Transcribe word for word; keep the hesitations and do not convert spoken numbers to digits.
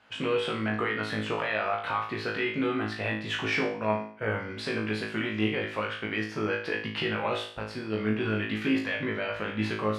sådan noget, som man går ind og censurerer ret kraftigt, så det er ikke noget, man skal have en diskussion om, øhm, selvom det selvfølgelig ligger i folks bevidsthed, at, at de kender også partiet og myndighederne, de fleste af dem i hvert fald, lige så godt